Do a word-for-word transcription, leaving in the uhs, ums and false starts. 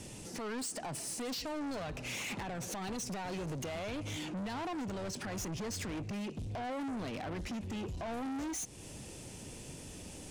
first official look at our finest value of the day. Not only the lowest price in history, the only, I repeat, the only